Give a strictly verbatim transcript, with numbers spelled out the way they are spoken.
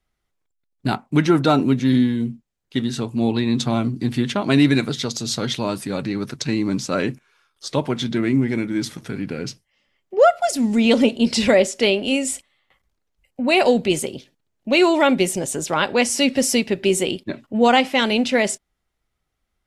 No. Would you have done, would you give yourself more lean-in time in future? I mean, even if it's just to socialize the idea with the team and say, stop what you're doing, we're going to do this for thirty days. What was really interesting is we're all busy. We all run businesses, right? We're super, super busy. Yeah. What I found interesting